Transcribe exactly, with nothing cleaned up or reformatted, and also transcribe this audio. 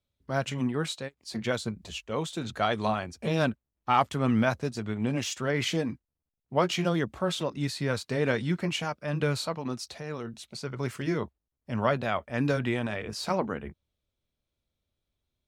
matching in your state, suggested dosage guidelines, and optimum methods of administration. Once you know your personal E C S data, you can shop Endo supplements tailored specifically for you. And right now, EndoDNA is celebrating